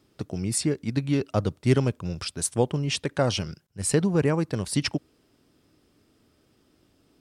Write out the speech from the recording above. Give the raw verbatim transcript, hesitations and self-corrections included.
комисия и да ги адаптираме към обществото, ни ще кажем: не се доверявайте на всичко,